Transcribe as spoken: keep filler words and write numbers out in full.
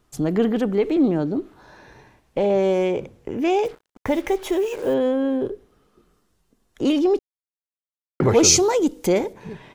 Aslında gırgırı bile bilmiyordum. Ee, ve karikatür e, ilgimi başladı. Hoşuma gitti.